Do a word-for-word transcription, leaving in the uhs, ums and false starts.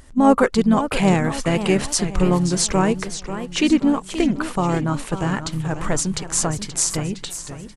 Margaret did not care if their gifts had prolonged the strike. She did not think far enough for that in her present excited state.